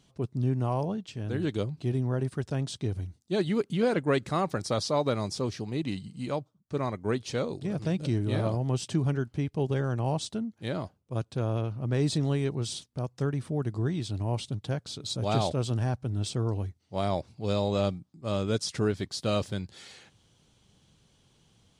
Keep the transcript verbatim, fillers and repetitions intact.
with new knowledge and there you go. Getting ready for Thanksgiving. Yeah, you you had a great conference. I saw that on social media. You all put on a great show. Yeah, thank you. Yeah. Uh, almost two hundred people there in Austin. Yeah. But uh, amazingly, it was about thirty-four degrees in Austin, Texas. That wow. just doesn't happen this early. Wow. Well, um, uh, that's terrific stuff. And